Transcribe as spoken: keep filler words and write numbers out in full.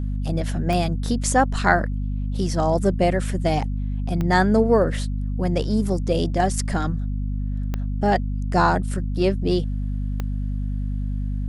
And if a man keeps up heart, he's all the better for that, and none the worse when the evil day does come. But God forgive me,